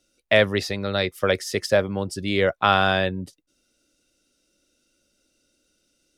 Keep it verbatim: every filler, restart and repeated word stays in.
every single night for like six, seven months of the year. And